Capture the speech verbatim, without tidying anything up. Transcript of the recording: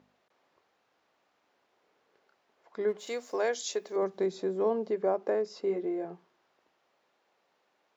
включи флэш четвертый сезон девятая серия